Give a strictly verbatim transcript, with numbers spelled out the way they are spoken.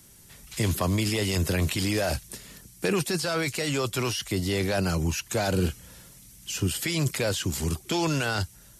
en familia y en tranquilidad. Pero usted sabe que hay otros que llegan a buscar sus fincas, su fortuna,